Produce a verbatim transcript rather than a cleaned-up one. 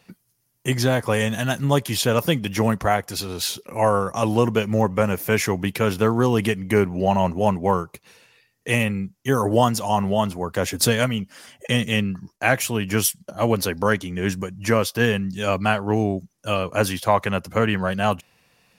Exactly. And, and like you said, I think the joint practices are a little bit more beneficial because they're really getting good one-on-one work and or ones-on-ones work, I should say. I mean, and, and actually just, I wouldn't say breaking news, but just in, uh, Matt Rhule, uh, as he's talking at the podium right now,